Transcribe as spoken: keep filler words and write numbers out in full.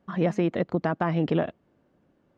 ja siitä, että kun tämä päähenkilö